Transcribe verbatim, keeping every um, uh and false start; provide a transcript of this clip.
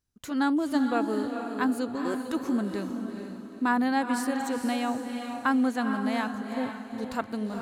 सावथुना मोजांबाबो आं जोबोद दुखु मोनदों, मानोना बिसोर जोबनायाव आं मोजां मोन्नाय आखुखौ बुथारदोंमोन।